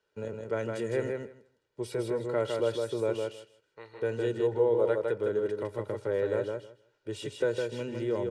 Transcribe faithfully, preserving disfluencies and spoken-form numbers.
Yani bence hem bu sezon karşılaştılar. Hı hı. Bence logo olarak da böyle bir kafa kafaya eler. Beşiktaş mı Lyon